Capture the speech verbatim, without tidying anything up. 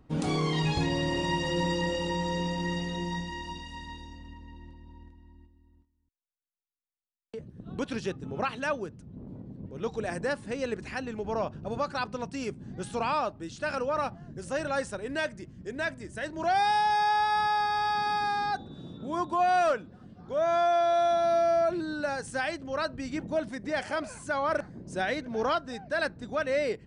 بتروجيت المباراه حلوت. بقول لكم الاهداف هي اللي بتحل المباراه. ابو بكر عبد اللطيف السرعات بيشتغل ورا الظهير الايسر النجدي النجدي سعيد مراد وجول جول. سعيد مراد بيجيب جول في الدقيقه خمسة وأربعين. سعيد مراد الثلاث اجوال ايه